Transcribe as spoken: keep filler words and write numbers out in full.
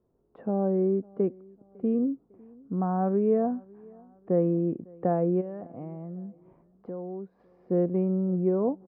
Choi Tik-tin, Maria Dyer, and Joscelyn Yeo.